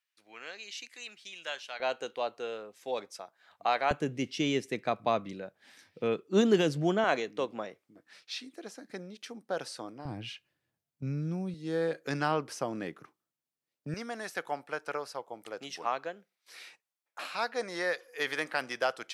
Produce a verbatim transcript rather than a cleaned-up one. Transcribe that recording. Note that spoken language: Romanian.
răzbunării și Kriemhilda își arată toată forța, arată de ce este capabilă. În răzbunare, tocmai. Și interesant că niciun personaj nu e în alb sau negru. Nimeni nu este complet rău sau complet Nici bun. Nici Hagen? Hagen e, evident, candidatul